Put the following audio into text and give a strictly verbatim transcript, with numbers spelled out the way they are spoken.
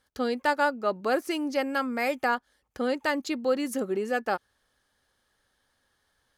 थंय ताका गब्बर सिंग जेन्ना मेळटा थंय तांची बरी झगडी जाता.